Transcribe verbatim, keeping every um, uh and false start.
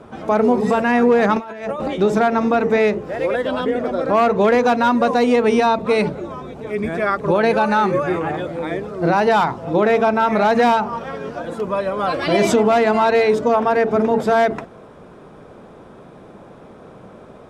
प्रमुख बनाए हुए हमारे दूसरा नंबर पे। और घोड़े का नाम बताइए भैया आपके। घोड़े का नाम राजा, घोड़े का नाम राजा यशु भाई हमारे, इसको हमारे प्रमुख साहब